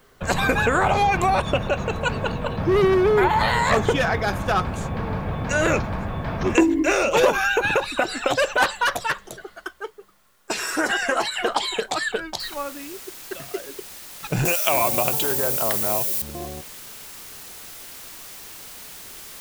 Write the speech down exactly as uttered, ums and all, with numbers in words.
Run away, bro! Oh shit, I got stuck. That's funny. Oh, I'm the hunter again? Oh no.